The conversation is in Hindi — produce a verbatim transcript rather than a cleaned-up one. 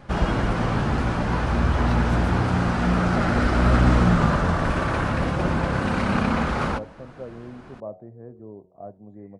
बचपन का यही तो बातें हैं जो आज मुझे